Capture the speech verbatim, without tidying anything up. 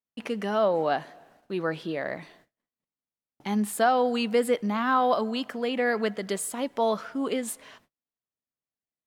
A week ago, we were here. And so we visit now, a week later, with the disciple who is